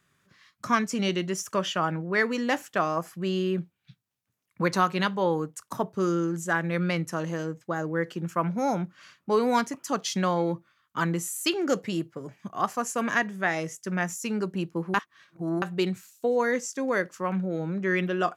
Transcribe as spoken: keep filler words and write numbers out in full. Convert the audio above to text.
continue the discussion. Where we left off, we were talking about couples and their mental health while working from home. But we want to touch now on the single people, offer some advice to my single people who, who have been forced to work from home during the lockdown